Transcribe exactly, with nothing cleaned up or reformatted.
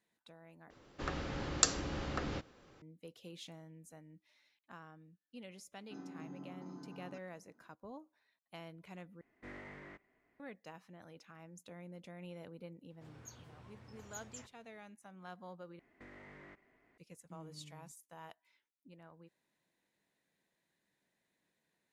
during our vacations and, um, you know, just spending time again together as a couple and kind of re- there were definitely times during the journey that we didn't even, you know, we, we loved each other on some level, but we, because of all the stress that, you know, we